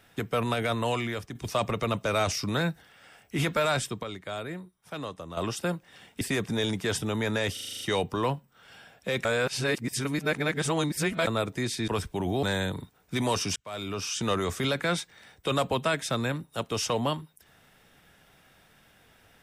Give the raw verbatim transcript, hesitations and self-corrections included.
και πέρναγαν όλοι αυτοί που θα έπρεπε να περάσουν. Είχε περάσει το παλικάρι, φαινόταν άλλωστε. Ήρθε από την ελληνική αστυνομία να έχει όπλο. Έκασε αναρτήσεις πρωθυπουργού, δημόσιους υπάλληλος, συνοριοφύλακας. Τον αποτάξανε από το σώμα.